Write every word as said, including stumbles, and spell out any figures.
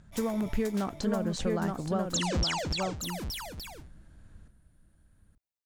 Jerome appeared not to Jerome notice her lack of welcome. welcome.